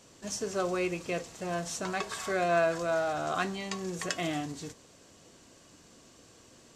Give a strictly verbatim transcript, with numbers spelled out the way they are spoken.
This is a way to get uh, some extra uh, onions and